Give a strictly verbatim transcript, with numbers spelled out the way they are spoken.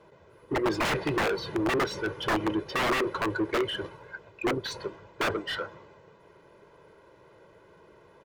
It was later years he ministered to a Unitarian congregation at Lympston, Devonshire.